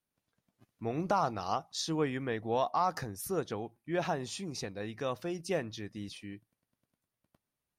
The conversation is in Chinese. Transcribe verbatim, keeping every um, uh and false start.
蒙大拿是位于美国阿肯色州约翰逊县的一个非建制地区。